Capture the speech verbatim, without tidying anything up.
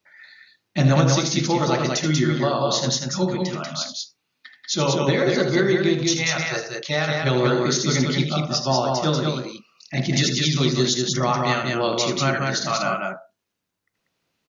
And the one sixty-four is like a two-year low since COVID times. So, so there's a very good chance that Caterpillar is still going to keep up this volatility and can just easily just, just drop down below two hundred just on a